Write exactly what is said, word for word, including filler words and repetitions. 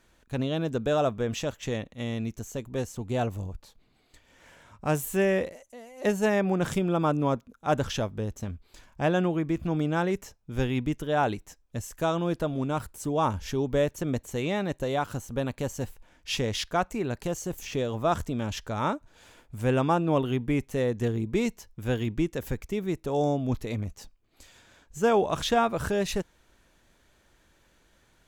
כנראה נדבר עליו בהמשך כשנתעסק בסוגי הלוואות. אז איזה מונחים למדנו עד, עד עכשיו בעצם? היה לנו ריבית נומינלית וריבית ריאלית. הזכרנו את המונח תשואה, שהוא בעצם מציין את היחס בין הכסף שהשקעתי לכסף שהרווחתי מהשקעה, ולמדנו על ריבית דריבית וריבית אפקטיבית או מותאמת. זהו, עכשיו אחרי ש...